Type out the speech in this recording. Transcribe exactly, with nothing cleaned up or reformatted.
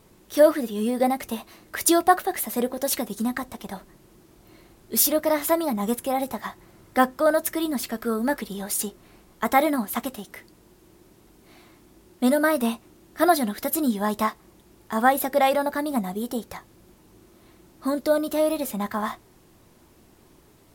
恐怖で余裕がなくて口をパクパクさせることしかできなかったけど、後ろからハサミが投げつけられたが、学校の作りの資格をうまく利用し、当たるのを避けていく。目の前で彼女の二つに湯わいた淡い桜色の髪がなびいていた。本当に頼れる背中は